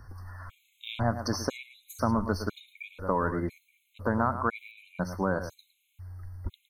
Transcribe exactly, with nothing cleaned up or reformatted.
I have discussed some of the authorities, but they're not great on this list.